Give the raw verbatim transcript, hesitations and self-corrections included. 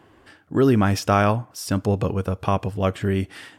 Really my style, simple but with a pop of luxury.